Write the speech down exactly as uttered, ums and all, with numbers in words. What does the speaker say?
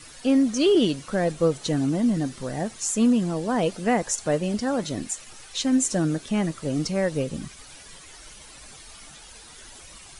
"Indeed!" cried both gentlemen in a breath, seeming alike vexed by the intelligence, Shenstone mechanically interrogating.